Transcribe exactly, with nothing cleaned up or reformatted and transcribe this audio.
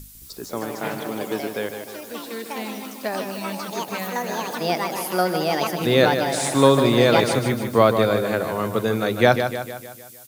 So many times when I visit there. But you were saying that when you went to Japan. Yeah, like slowly, yeah, like some people yeah, brought there. Like slowly, yeah, like some people brought there, like they had an arm, but then like yeah.